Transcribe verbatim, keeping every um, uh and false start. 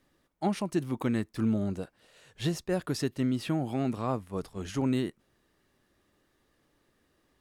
Enchanté de vous connaître tout le monde. J'espère que cette émission rendra votre journée